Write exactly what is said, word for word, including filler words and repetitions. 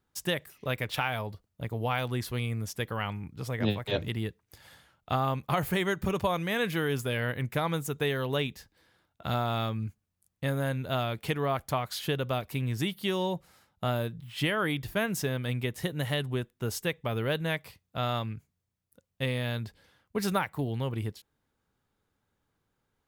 stick like a child, like a wildly swinging the stick around, just like a yeah, fucking yeah. idiot. Um, our favorite put upon manager is there and comments that they are late. Um, and then uh, Kid Rock talks shit about King Ezekiel. Uh, Jerry defends him and gets hit in the head with the stick by the redneck. Um, and which is not cool. Nobody hits.